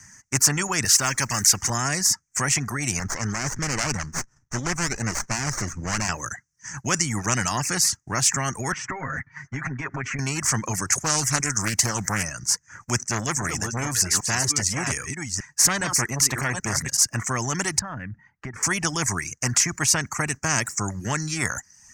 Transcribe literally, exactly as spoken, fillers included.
It's a new way to stock up on supplies, fresh ingredients, and last-minute items delivered in as fast as one hour. Whether you run an office, restaurant, or store, you can get what you need from over twelve hundred retail brands with delivery that moves as fast as you do. Sign up for Instacart Business, and for a limited time, get free delivery and two percent credit back for one year.